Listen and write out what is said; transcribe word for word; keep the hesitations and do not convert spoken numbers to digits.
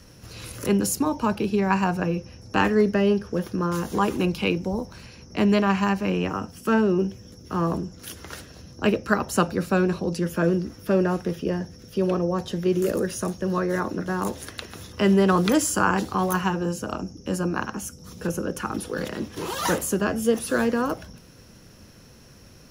In the small pocket here, I have a battery bank with my lightning cable, and then I have a uh, phone. Um, like it props up your phone, holds your phone phone up if you if you want to watch a video or something while you're out and about. And then on this side, all I have is a is a mask because of the times we're in. But so that zips right up.